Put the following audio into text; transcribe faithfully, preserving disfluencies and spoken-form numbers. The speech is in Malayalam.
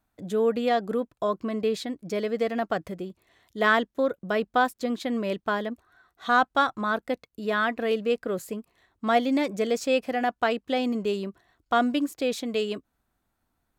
ജോഡിയ ഗ്രൂപ്പ് ഓഗ്മെന്റേഷൻ ജലവിതരണ പദ്ധതി, ലാൽപൂർ ബൈപാസ് ജങ്ഷൻ മേൽപ്പാലം, Hapa market yard railway crossing, മലിനജലശേഖരണ pipe ലൈനിന്റെയും pumping സ്റ്റേഷന്റെയും